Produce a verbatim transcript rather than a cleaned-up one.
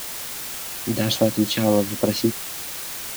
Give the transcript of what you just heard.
Даша отвечала вопросительно.